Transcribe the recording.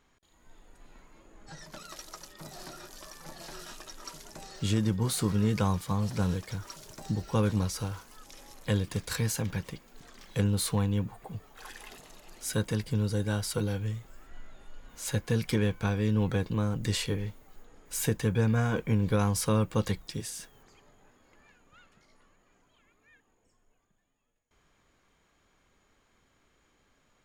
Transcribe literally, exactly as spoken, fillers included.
J'ai de beaux souvenirs d'enfance dans le camp, beaucoup avec ma sœur. Elle était très sympathique. Elle nous soignait beaucoup. C'est elle qui nous aidait à se laver. C'est elle qui avait pavé nos vêtements déchirés. C'était vraiment une grande sœur protectrice.